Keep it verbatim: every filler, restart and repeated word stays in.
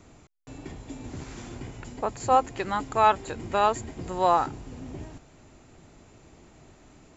подсадки на карте даст два